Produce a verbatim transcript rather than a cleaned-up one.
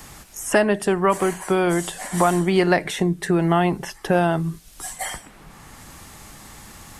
Senator Robert Byrd won re-election to a ninth term.